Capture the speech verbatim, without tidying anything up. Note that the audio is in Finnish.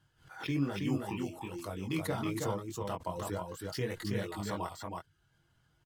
linnan juhli, jotka oli ikään iso, iso tapaus, ja siellä kyllä samat, samat